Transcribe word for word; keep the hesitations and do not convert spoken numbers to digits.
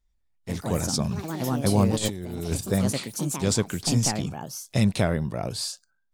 El Corazón. I want, I want to, to thank Joseph Krasinski and Karen Browse.